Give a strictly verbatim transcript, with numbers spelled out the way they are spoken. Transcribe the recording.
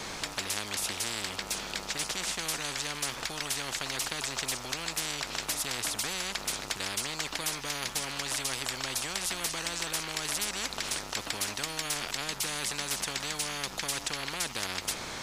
Alhamisi hii. Shirikisho la vyama huru vya wafanyakazi nchini Burundi C S B laamini kwamba uamuzi wa hivi majuzi wa baraza la mawaziri wa kuondoa ada zinazotolewa kwa watoa mada